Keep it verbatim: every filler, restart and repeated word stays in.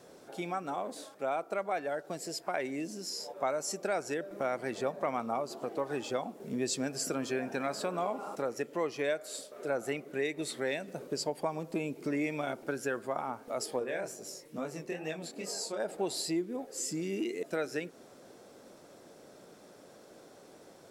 aqui em Manaus para trabalhar com esses países para se trazer para a região, para Manaus, para toda a região, investimento estrangeiro e internacional, trazer projetos, trazer empregos, renda. O pessoal fala muito em clima, preservar as florestas. Nós entendemos que isso só é possível se trazer